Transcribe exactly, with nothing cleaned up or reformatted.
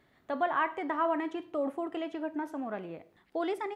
तब्बल आठ ते दहा वाहनांची तोडफोड केल्याची घटना समोर आली आहे. पोलिसांनी